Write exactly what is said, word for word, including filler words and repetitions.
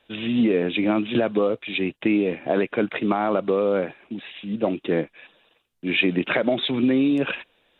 euh, j'ai grandi là-bas, puis j'ai été à l'école primaire là-bas euh, aussi. Donc, euh, j'ai des très bons souvenirs.